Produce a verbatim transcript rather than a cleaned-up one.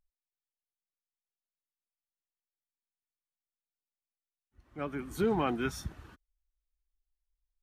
Now to zoom on this,